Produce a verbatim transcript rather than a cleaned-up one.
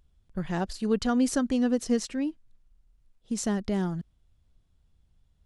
Perhaps you would tell me something of its history?" He sat down.